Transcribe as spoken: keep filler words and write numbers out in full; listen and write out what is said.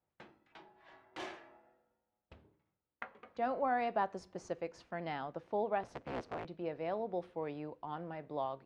Don't worry about the specifics for now. The full recipe is going to be available for you on my blog.